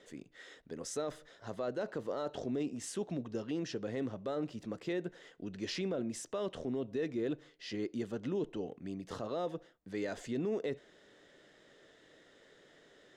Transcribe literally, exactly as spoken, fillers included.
בנוסף, הוועדה קבעה תחומי עיסוק מוגדרים שבהם הבנק יתמקד ודגשים על מספר תכונות דגל שיבדלו אותו ממתחריו ויאפיינו את